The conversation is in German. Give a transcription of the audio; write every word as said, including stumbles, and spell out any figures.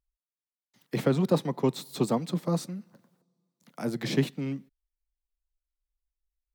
Ich versuche das mal kurz zusammenzufassen. Also Geschichten